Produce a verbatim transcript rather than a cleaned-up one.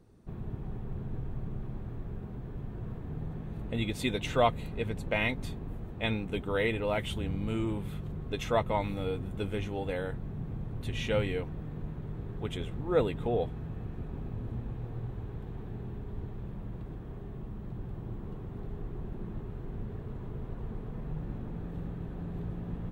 And you can see the truck, if it's banked and the grade, it'll actually move the truck on the, the visual there to show you, which is really cool.